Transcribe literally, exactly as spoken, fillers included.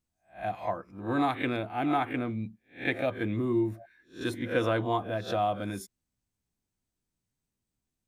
at heart. We're not gonna. I'm not gonna pick up and move just because I want that job and it's